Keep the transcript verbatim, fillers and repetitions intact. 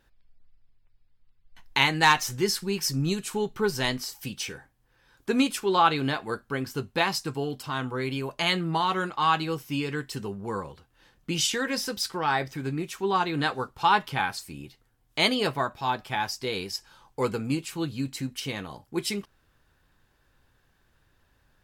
And that's this week's Mutual Presents feature. The Mutual Audio Network brings the best of old-time radio and modern audio theater to the world. Be sure to subscribe through the Mutual Audio Network podcast feed, any of our podcast days, or the Mutual YouTube channel, which includes